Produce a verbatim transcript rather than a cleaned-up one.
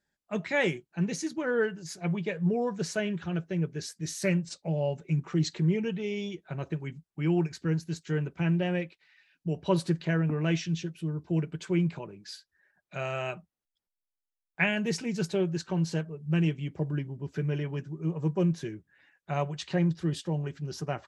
Okay, and this is where we get more of the same kind of thing of this this sense of increased community, and I think we we all experienced this during the pandemic. More positive, caring relationships were reported between colleagues, uh, and this leads us to this concept that many of you probably will be familiar with of Ubuntu, uh, which came through strongly from the South African